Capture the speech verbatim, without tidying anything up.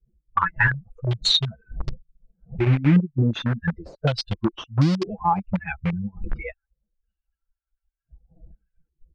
I am concerned. Being an individual and disgust of which you or I can have no idea.